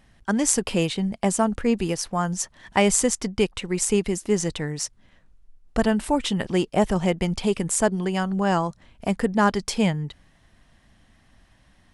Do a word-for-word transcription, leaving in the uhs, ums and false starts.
On this occasion, as on previous ones, I assisted Dick to receive his visitors, but unfortunately Ethel had been taken suddenly unwell and could not attend.